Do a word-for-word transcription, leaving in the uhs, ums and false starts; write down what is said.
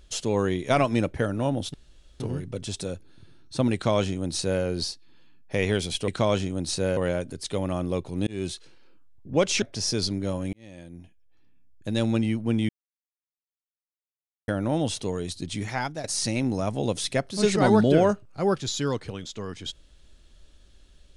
story. I don't mean a paranormal story, mm-hmm. but just a somebody calls you and says, hey, here's a story. Calls you and says that's going on local news. What's your skepticism going in? And then when you when you paranormal stories, did you have that same level of skepticism oh, sure. or I more? A, I worked a serial killing story, which is